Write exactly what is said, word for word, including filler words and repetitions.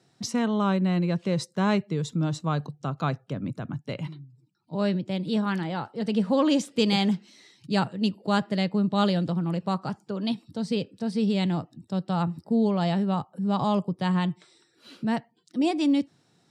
sellainen ja teistä äitiys myös vaikuttaa kaikkeen, mitä mä teen. Oi, miten ihana ja jotenkin holistinen. Ja niin kun ajattelee, kuinka paljon tuohon oli pakattu, niin tosi, tosi hieno tota, kuulla ja hyvä, hyvä alku tähän. Mä mietin nyt